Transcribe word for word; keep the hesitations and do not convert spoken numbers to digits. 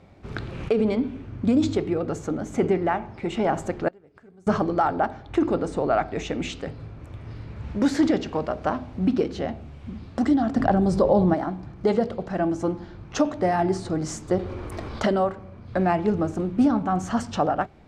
Evinin genişçe bir odasını sedirler, köşe yastıkları ve kırmızı halılarla Türk odası olarak döşemişti. Bu sıcacık odada bir gece bugün artık aramızda olmayan devlet operamızın çok değerli solisti tenor Ömer Yılmaz'ın bir yandan saz çalarak